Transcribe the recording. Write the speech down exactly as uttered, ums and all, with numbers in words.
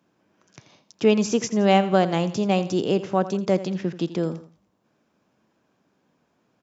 twenty six November nineteen ninety eight fourteen thirteen fifty two